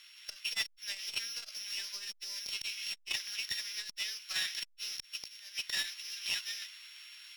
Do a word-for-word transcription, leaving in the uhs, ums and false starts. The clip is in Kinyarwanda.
naririmba umuyobozi wungirije muri kaminuza y'u Rwanda ushinzwe igenamigambi n'imiyoborere